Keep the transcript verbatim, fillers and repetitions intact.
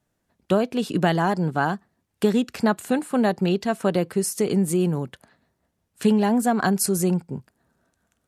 deutlich überladen war, geriet knapp fünfhundert Meter vor der Küste in Seenot, fing langsam an zu sinken.